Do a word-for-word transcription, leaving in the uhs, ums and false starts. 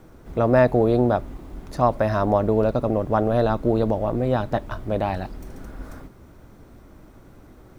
แล้วแม่กูยิ่งแบบชอบไปหาหมอดูแล้วก็กำหนดวันไว้ให้แล้วกูจะบอกว่าไม่อยากแต่อ่ะไม่ได้ละ